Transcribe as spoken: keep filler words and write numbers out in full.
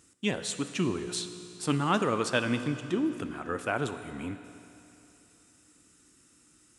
Yes, with Julius. So neither of us had anything to do with the matter, if that is what you mean.